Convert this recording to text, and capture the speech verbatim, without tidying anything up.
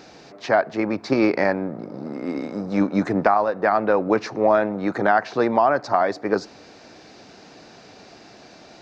ChatGPT, and you, you can dial it down to which one you can actually monetize, because